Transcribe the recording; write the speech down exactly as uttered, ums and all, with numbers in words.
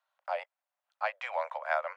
I... I do, Uncle Adam.